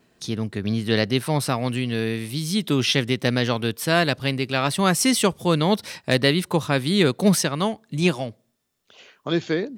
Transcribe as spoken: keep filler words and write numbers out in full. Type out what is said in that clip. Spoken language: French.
qui est donc ministre de la Défense, a rendu une visite au chef d'état-major de Tsahal après une déclaration assez surprenante d'Aviv Kochavi concernant l'Iran. En effet,